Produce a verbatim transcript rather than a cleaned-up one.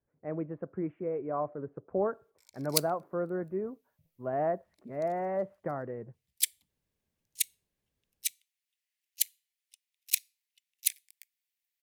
and we just appreciate y'all for the support. And then without further ado, let's get started.